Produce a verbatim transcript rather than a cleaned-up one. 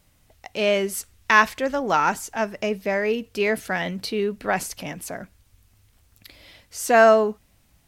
is after the loss of a very dear friend to breast cancer. So